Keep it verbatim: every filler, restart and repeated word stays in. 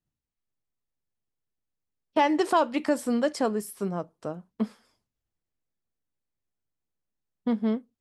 Kendi fabrikasında çalışsın hatta. Hı hı.